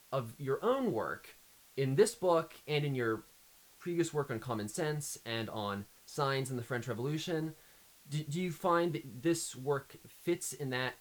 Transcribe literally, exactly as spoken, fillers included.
of your own work in this book and in your previous work on common sense and on signs in the French Revolution. Do, do you find that this work fits in that